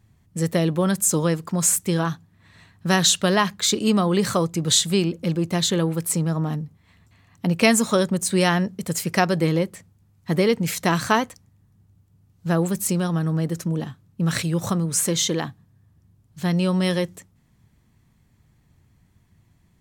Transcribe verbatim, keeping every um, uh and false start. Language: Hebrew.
זה את העלבון הצורב כמו סתירה, וההשפלה כשאימא הוליכה אותי בשביל אל ביתה של אהובה צימרמן. אני כן זוכרת מצוין את הדפיקה בדלת, הדלת נפתחת, ואהובה צימרמן עומדת מולה, עם החיוך המעושה שלה. ואני אומרת,